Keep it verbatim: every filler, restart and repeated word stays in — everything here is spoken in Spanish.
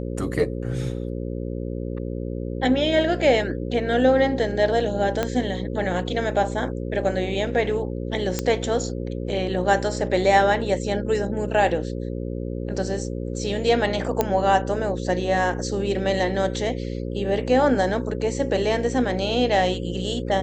¿Tú qué? A mí hay algo que, que no logro entender de los gatos en las... Bueno, aquí no me pasa, pero cuando vivía en Perú, en los techos, eh, los gatos se peleaban y hacían ruidos muy raros. Entonces, si un día amanezco como gato, me gustaría subirme en la noche y ver qué onda, ¿no? ¿Por qué se pelean de esa manera y gritan?